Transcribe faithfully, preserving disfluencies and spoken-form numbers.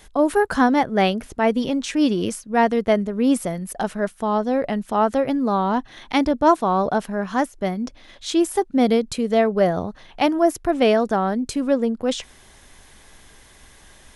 overcome at length by the entreaties rather than the reasons of her father and father-in-law, and above all of her husband, she submitted to their will, and was prevailed on to relinquish